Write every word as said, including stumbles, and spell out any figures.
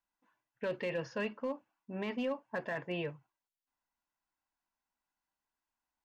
Proterozoico medio a tardío.